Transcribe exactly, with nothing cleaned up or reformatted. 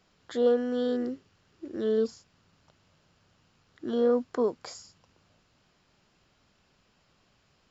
Dreaming needs new books.